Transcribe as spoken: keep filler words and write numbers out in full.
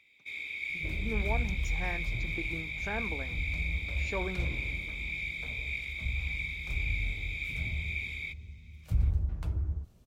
He didn't want his hand to begin trembling, showing